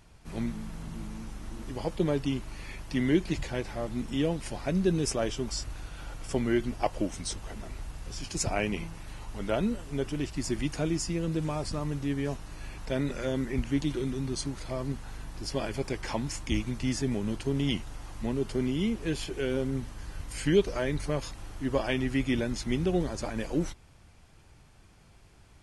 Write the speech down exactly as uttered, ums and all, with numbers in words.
um überhaupt einmal die, die Möglichkeit haben, ihr vorhandenes Leistungsvermögen abrufen zu können. Das ist das eine. Und dann natürlich diese vitalisierenden Maßnahmen, die wir dann ähm, entwickelt und untersucht haben, das war einfach der Kampf gegen diese Monotonie. Monotonie ist, ähm, führt einfach über eine Vigilanzminderung, also eine Auf